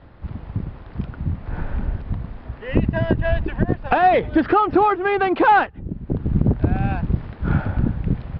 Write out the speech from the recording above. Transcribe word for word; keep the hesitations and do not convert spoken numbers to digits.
Hey, just come towards me, then cut!